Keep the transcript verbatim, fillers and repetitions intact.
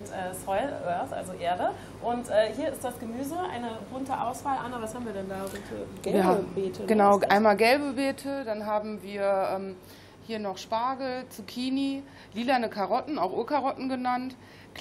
Äh, Soil Earth, also Erde. Und äh, hier ist das Gemüse, eine bunte Auswahl. Anna, was haben wir denn da? Gelbe ja, Beete? Genau, einmal gelbe Beete, dann haben wir ähm, hier noch Spargel, Zucchini, lilane Karotten, auch Urkarotten genannt,